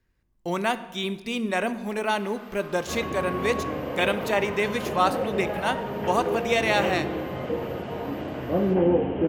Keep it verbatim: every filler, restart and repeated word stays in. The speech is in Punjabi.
ਉਨ੍ਹਾਂ ਕੀਮਤੀ ਨਰਮ ਹੁਨਰਾਂ ਨੂੰ ਪ੍ਰਦਰਸ਼ਿਤ ਕਰਨ ਵਿੱਚ ਕਰਮਚਾਰੀ ਦੇ ਵਿਸ਼ਵਾਸ ਨੂੰ ਦੇਖਣਾ ਬਹੁਤ ਵਧੀਆ ਰਿਹਾ ਹੈ।